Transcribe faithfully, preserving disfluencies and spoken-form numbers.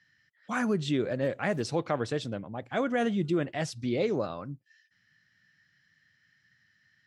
why would you? And I had this whole conversation with them. I'm like, I would rather you do an S B A loan